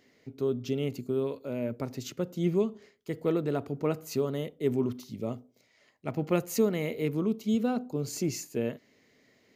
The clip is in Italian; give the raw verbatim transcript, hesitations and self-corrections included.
genetico eh, partecipativo, che è quello della popolazione evolutiva. La popolazione evolutiva consiste